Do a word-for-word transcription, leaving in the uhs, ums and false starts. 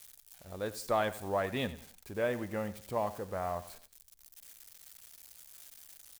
Uh, let's dive right in. Today we're going to talk about